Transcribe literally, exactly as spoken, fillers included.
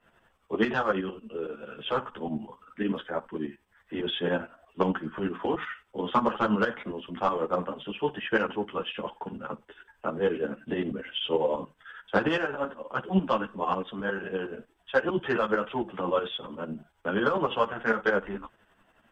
Og vi har jo uh, søkt om limaskap i I O C långt i fyra år. Og samt med reglene som tar av den, så så det ikke være troplast sjokk om at han er limer. Så, så det er et, et undanligt mål som er, er ser ut til å være troplast å løse, men, men vi vil også at det er bedre til